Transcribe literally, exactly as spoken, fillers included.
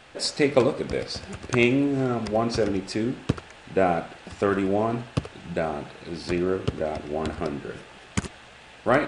Let's take a look at this. Ping uh, one seventy-two dot thirty-one dot zero dot one hundred. Right?